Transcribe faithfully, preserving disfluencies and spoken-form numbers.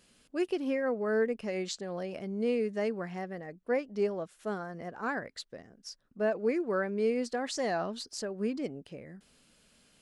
We could hear a word occasionally and knew they were having a great deal of fun at our expense, but we were amused ourselves, so we didn't care.